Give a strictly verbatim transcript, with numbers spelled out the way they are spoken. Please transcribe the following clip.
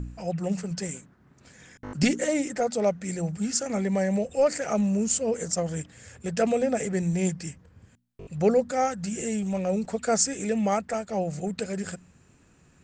go Bloemfontein. D A e tla tswela pele go buisana le maemo ohle a mmuso ho etsa hore letamo lena e be nnete. Boloka D A Mangaung Caucus e le matla ka ho vouta ka dikgetho.